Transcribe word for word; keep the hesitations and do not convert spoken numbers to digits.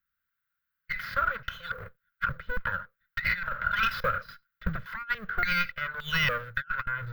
It's so important for people to have a process to define, create, and live their lives